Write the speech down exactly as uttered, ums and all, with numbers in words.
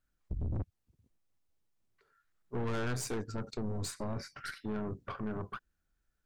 Ouais, c'est exactement ça. C'est tout ce qui est euh, première